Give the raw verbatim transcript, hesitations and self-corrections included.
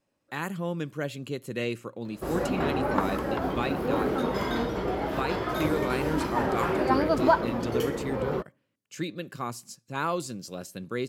At-home impression kit today for only fourteen ninety-five at Byte dot com. Byte clear liners are doctor-directed and delivered to your door. Treatment costs thousands less than braces.